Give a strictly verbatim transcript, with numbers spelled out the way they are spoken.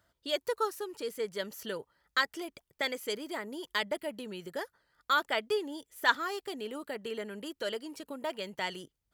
ఎత్తు కోసం చేసే జంప్స్లో, అథ్లెట్ తన శరీరాన్ని అడ్డకడ్డీ మీదుగా, ఆ కడ్డీని సహాయక నిలువు కడ్డీల నుండి తొలగించకుండా గెంతాలి.